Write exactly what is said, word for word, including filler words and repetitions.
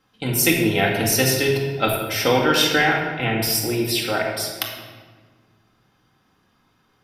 Insignia consisted of shoulder strap and sleeve stripes.